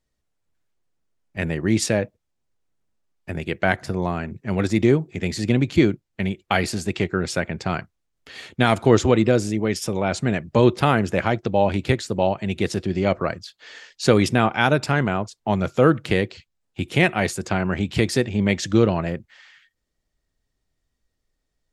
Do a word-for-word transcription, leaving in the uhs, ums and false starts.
and they reset and they get back to the line. And what does he do? He thinks he's going to be cute, and he ices the kicker a second time. Now, of course, what he does is he waits till the last minute. Both times they hike the ball, he kicks the ball, and he gets it through the uprights. So he's now out of timeouts. On the third kick, he can't ice the timer. He kicks it. He makes good on it.